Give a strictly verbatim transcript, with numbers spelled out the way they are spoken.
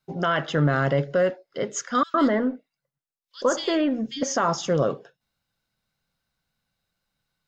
Not dramatic, but it's common. Let's say this australope.